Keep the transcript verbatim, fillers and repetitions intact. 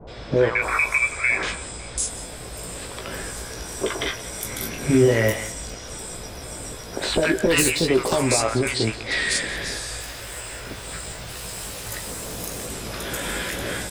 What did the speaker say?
Yeah. Spent every single combat missing.